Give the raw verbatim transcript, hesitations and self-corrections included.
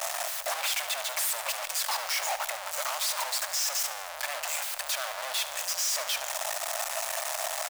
Quick strategic thinking is crucial, and with obstacles consistently impending, determination is essential.